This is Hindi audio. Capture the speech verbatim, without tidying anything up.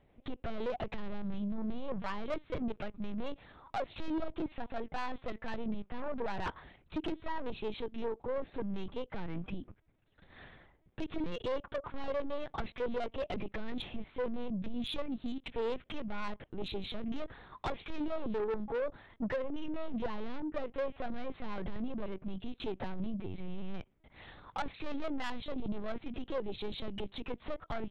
कि पहले अठारह महीनों में वायरस से निपटने में ऑस्ट्रेलिया की सफलता सरकारी नेताओं द्वारा चिकित्सा विशेषज्ञों को सुनने के कारण थी। पिछले एक पखवाड़े में ऑस्ट्रेलिया के अधिकांश हिस्से में भीषण हीट वेव के बाद विशेषज्ञ ऑस्ट्रेलियाई लोगों को गर्मी में व्यायाम करते समय सावधानी बरतने की चेतावनी दे रहे हैं। ऑस्ट्रेलियन नेशनल यूनिवर्सिटी के विशेषज्ञ चिकित्सक और